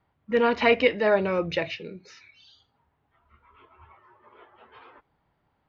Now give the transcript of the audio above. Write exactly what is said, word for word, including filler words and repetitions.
Then I take it there are no objections.